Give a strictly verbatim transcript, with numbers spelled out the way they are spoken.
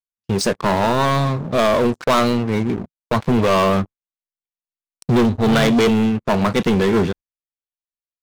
thì sẽ có uh, ông Quang cái Quang không ngờ, nhưng hôm nay bên phòng marketing đấy gửi cho